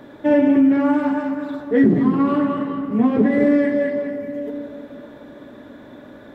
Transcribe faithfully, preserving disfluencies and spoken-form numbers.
Munna Irfan Nabin